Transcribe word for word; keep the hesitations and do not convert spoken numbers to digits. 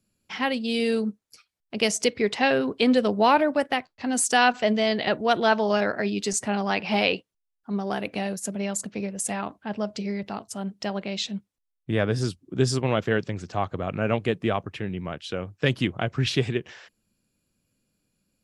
how do you, I guess, dip your toe into the water with that kind of stuff? And then at what level are, are you just kind of like, hey, I'm going to let it go. Somebody else can figure this out. I'd love to hear your thoughts on delegation. Yeah, this is, this is one of my favorite things to talk about, and I don't get the opportunity much. So thank you. I appreciate it.